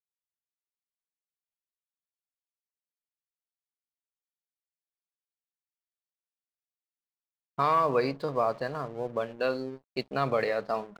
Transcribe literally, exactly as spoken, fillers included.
हाँ वही तो बात है ना, वो बंडल कितना बढ़िया था।